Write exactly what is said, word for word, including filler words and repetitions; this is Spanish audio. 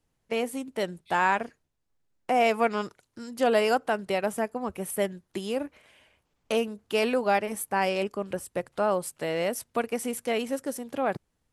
Es intentar, eh, bueno, yo le digo tantear, o sea, como que sentir en qué lugar está él con respecto a ustedes, porque si es que dices que es introvertido,